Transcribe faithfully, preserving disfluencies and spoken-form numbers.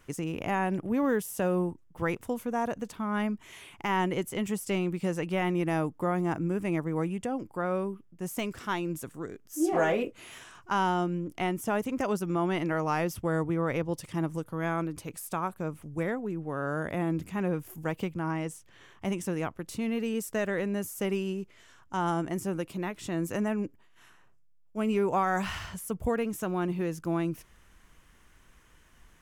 crazy. And we were so grateful for that at the time. And it's interesting because, again, you know, growing up, moving everywhere, you don't grow the same kinds of roots, yeah. right? Um, and so I think that was a moment in our lives where we were able to kind of look around and take stock of where we were and kind of recognize, I think, some of the opportunities that are in this city um, and some of the connections. And then when you are supporting someone who is going through